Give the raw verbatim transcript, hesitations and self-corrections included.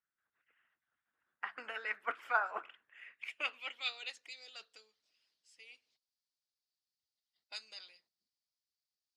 Ándale, por favor. No, por favor, escríbelo tú. ¿Sí? Ándale.